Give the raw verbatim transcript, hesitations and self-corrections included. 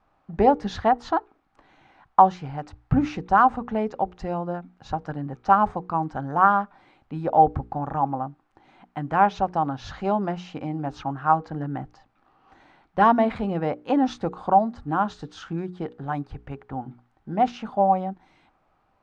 beeld te schetsen. Als je het pluche tafelkleed optilde, zat er in de tafelkant een la die je open kon rammelen. En daar zat dan een schilmesje in met zo'n houten lemet. Daarmee gingen we in een stuk grond naast het schuurtje landjepik doen. Mesje gooien